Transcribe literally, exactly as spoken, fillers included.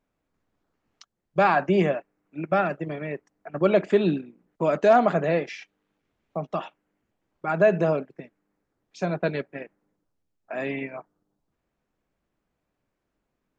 بعديها، بعد ما مات، انا بقول لك في, ال... في وقتها ما خدهاش، فانتحر. بعدها اداها له تاني في سنه تانيه بتاعي. ايوه.